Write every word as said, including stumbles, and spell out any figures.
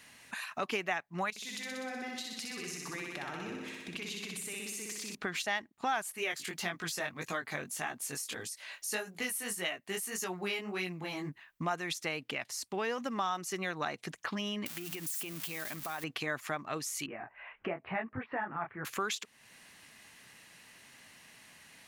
Okay, that moisture I mentioned too is a great value because you can save sixty percent plus the extra ten percent with our code Sad Sisters. So this is it. This is a win-win-win Mother's Day gift. Spoil the moms in your life with clean vegan skincare and body care from Osea. Get ten percent off your first